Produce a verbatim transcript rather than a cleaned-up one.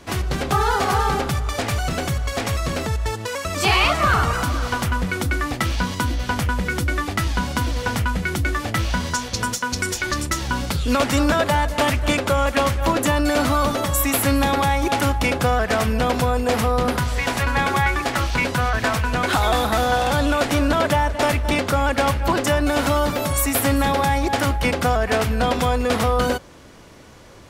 नौ दिन रातर के करो पूजन हो, शीश नवाई तो के करम नमन हो। हाँ हाँ नौ दिन रातर के करो पूजन हो, शीश नवाई तो के करम नमन हो।